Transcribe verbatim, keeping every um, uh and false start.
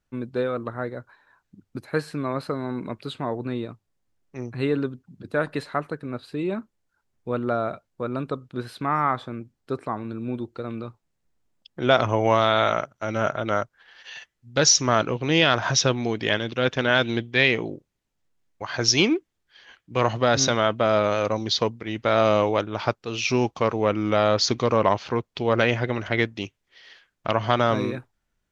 متضايق ولا حاجة، بتحس ان مثلا ما بتسمع اغنية مم. هي اللي بت- بتعكس حالتك النفسية، ولا ولا انت بتسمعها عشان تطلع من المود والكلام ده؟ لا، هو انا انا بسمع الاغنيه على حسب مودي. يعني دلوقتي انا قاعد متضايق و- وحزين، بروح بقى مم. سامع بقى رامي صبري بقى، ولا حتى الجوكر، ولا سيجاره العفروت، ولا اي حاجه من الحاجات دي. اروح انا م- ايوه.